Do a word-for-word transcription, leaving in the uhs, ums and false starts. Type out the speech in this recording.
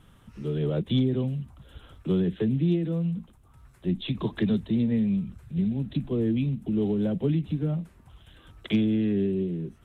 lo debatieron, lo defendieron, de chicos que no tienen ningún tipo de vínculo con la política, que